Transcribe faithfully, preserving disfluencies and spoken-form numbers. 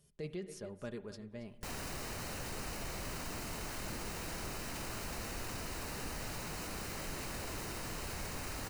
They did so, but it was in vain.